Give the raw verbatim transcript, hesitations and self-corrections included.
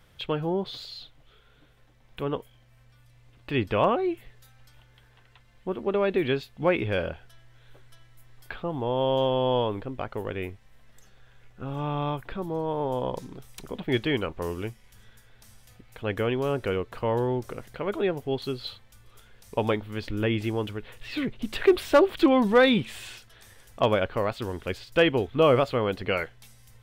to my horse? Do I not... Did he die? What, what do I do? Just wait here? Come on, come back already. Ah, oh, come on. I've got nothing to do now, probably. Can I go anywhere? Go to a coral? Have I got any other horses? I'm waiting for this lazy one to... He took himself to a race! Oh wait, a coral, that's the wrong place. Stable! No, that's where I went to go.